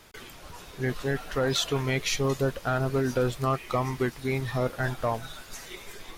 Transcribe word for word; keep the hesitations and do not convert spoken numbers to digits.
Regret tries to make sure that Annabelle does not come between her and Tom.